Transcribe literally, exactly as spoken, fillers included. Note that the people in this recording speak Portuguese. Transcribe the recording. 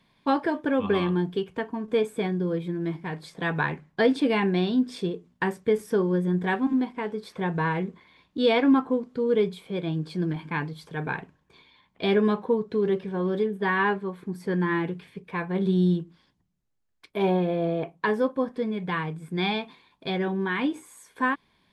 Qual que é o Aham. problema? O que que está acontecendo hoje no mercado de trabalho? Antigamente, as pessoas entravam no mercado de trabalho e era uma cultura diferente no mercado de trabalho. Era uma cultura que valorizava o funcionário que ficava ali, é, as oportunidades, né, eram mais fáceis.